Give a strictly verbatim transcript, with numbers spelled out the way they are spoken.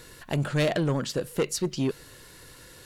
and create a launch that fits with you.